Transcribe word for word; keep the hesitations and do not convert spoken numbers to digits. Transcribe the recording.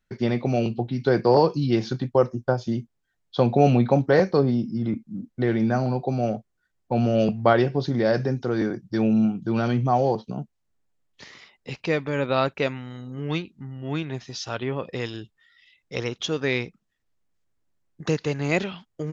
tiene como un poquito de todo y ese tipo de artistas así son como muy completos y, y le brindan a uno como, como varias posibilidades dentro de, de un, de una misma voz, ¿no? Es que es verdad que es muy, muy necesario el, el hecho de, de tener un,